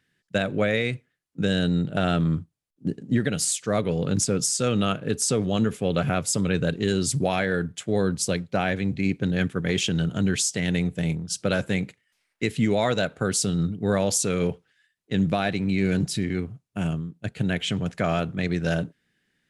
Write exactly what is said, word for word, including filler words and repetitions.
that way, then um, you're going to struggle. And so it's so not, it's so wonderful to have somebody that is wired towards like diving deep into information and understanding things. But I think if you are that person, we're also inviting you into um, a connection with God, maybe that